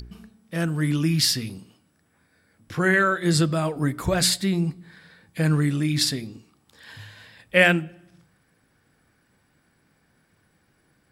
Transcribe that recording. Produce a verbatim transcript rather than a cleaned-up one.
and releasing. Prayer is about requesting and releasing. And